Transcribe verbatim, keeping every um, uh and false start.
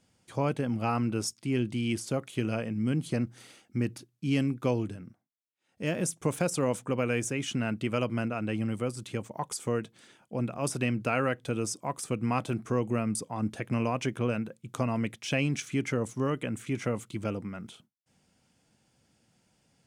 Heute im Rahmen des D L D Circular in München mit Ian Golden. Er ist Professor of Globalization and Development an der University of Oxford und außerdem Director des Oxford Martin Programs on Technological and Economic Change, Future of Work and Future of Development.